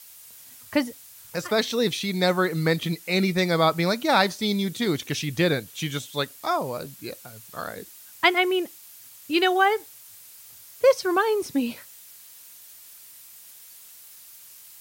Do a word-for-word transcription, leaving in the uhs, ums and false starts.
Because especially if she never mentioned anything about being like, yeah, I've seen you too, because she didn't. She just was like, oh, uh, yeah, all right. And I mean, you know what? This reminds me.